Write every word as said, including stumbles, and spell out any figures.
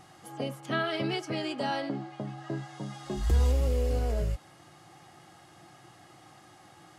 This time it's really done.